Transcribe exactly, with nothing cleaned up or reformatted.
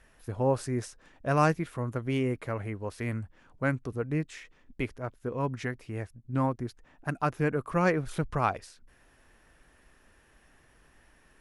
The horses alighted from the vehicle he was in, went to the ditch, picked up the object he had noticed, and uttered a cry of surprise.